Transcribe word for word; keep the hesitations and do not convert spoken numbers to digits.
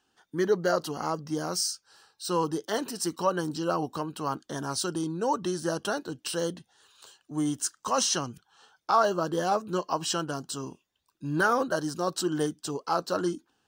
Middle Belt will have theirs. So the entity called Nigeria will come to an end. And so they know this. They are trying to trade with caution. However, they have no option than to, now that it's not too late, to actually